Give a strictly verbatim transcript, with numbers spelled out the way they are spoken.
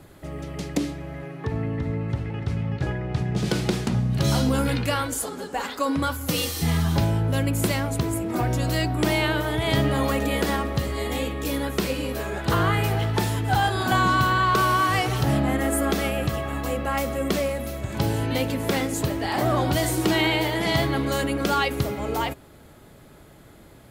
I'm wearing guns on the back of my feet now, learning sounds, racing hard to the ground, and I'm waking up with an ache and a fever. I'm alive, and as I'm making my way by the river, making friends with that homeless man, and I'm learning life from a life.